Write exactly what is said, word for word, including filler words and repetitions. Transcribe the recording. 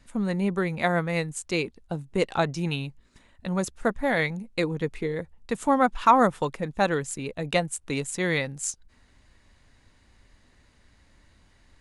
from the neighboring Aramaean state of Bit Adini, and was preparing, it would appear, to form a powerful confederacy against the Assyrians.